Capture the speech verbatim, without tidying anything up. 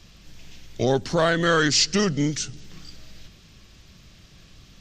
or primary student